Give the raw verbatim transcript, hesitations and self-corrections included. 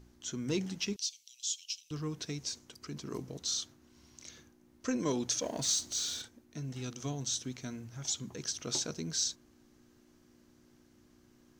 To make the jigs, I'm going to switch on the rotate to print the robots. Print mode fast. In the advanced we can have some extra settings.